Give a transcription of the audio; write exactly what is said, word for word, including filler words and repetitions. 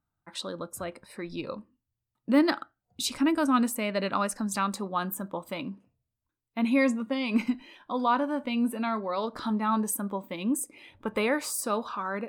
actually looks like for you. Then she kind of goes on to say that it always comes down to one simple thing. And here's the thing. A lot of the things in our world come down to simple things, but they are so hard